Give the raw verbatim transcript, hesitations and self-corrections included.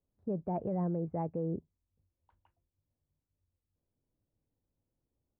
tsakiyar da'ira mai zagaye.